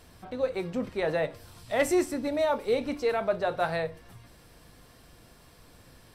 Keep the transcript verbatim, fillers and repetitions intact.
Party को एकजुट किया जाए। ऐसी स्थिति में अब एक ही चेहरा बच जाता है।